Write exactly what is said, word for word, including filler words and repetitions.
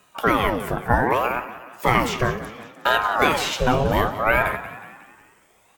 Plan for earlier, faster, and less snowmelt.